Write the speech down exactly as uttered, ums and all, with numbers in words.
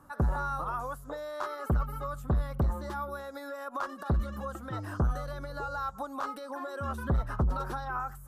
house में सब सोच में कैसे आओ एमी वे बनता के पोच में अंधेरे में लाला अपन बन के घूमे रोशनी अपना खाया हक